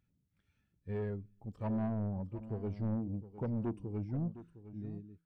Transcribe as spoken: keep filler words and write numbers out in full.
Et contrairement à d'autres régions, ou comme d'autres régions, les,